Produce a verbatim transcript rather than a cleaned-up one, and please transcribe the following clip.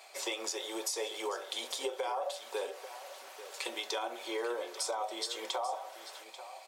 things that you would say you are geeky about that can be done here in Southeast Utah?